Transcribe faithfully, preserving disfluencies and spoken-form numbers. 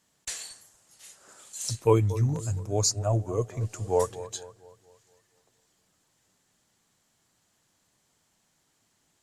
The boy knew and was now working toward it.